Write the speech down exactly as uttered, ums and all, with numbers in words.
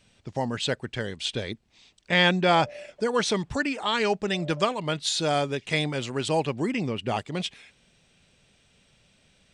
the former Secretary of State. And uh, there were some pretty eye-opening developments uh, that came as a result of reading those documents.